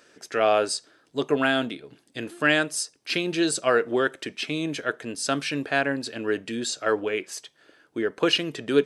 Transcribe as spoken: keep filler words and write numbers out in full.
Draws, look around you. In France, changes are at work to change our consumption patterns and reduce our waste. We are pushing to do it